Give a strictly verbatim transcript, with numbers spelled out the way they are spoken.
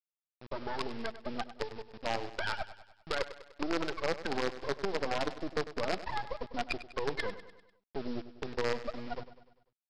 but now we have things that are bad. But we live in a culture where it's okay with a lot of people's blood, it's not just chosen. So these symbols and